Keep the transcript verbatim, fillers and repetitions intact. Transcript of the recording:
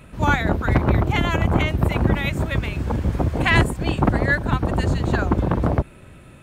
Choir for your ten out of ten synchronized swimming. Cast me for your competition show.